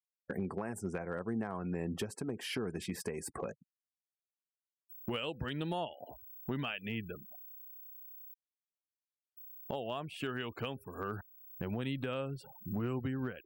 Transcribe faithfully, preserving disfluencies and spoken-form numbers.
and glances at her every now and then just to make sure that she stays put. Well, bring them all. We might need them. Oh, I'm sure he'll come for her, and when he does, we'll be ready.